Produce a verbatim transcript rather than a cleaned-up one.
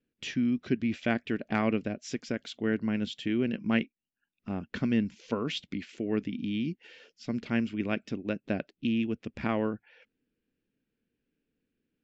two could be factored out of that six x squared minus two, and it might uh, come in first before the e. Sometimes we like to let that e with the power